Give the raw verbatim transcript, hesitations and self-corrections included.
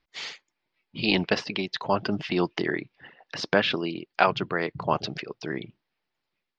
He investigates quantum field theory, especially algebraic quantum field theory.